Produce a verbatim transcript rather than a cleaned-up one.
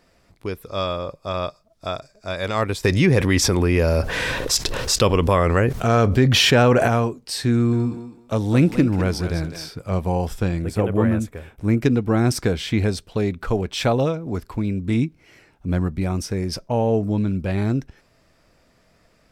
with uh, uh, uh, an artist that you had recently uh, st- stumbled upon, right? A uh, big shout out to a Lincoln, Lincoln resident, resident of all things. Lincoln, a Nebraska. Woman, Lincoln, Nebraska. She has played Coachella with Queen Bee, a member of Beyonce's all-woman band.